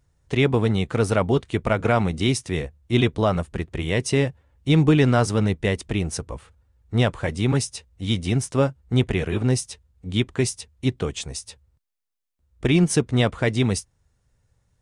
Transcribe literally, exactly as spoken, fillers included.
требований к разработке программы действия или планов предприятия, им были названы пять принципов: необходимость, единство, непрерывность, гибкость и точность. Принцип необходимости